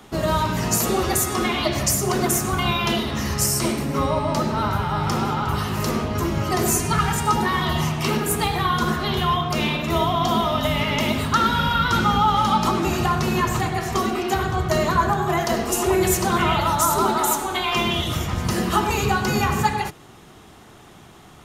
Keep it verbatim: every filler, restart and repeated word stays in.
Suona, suona, suona, suona, signora. Das alles kommt all, kannst du da, lo que yo le amo. Amiga mía, sé que estoy quitándote al hombre de tus sueños. Suena, suena, amiga mía, sé que